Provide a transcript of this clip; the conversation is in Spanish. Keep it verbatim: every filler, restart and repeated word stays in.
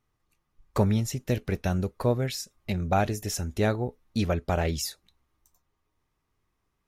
Comienza interpretando covers en bares de Santiago y Valparaíso.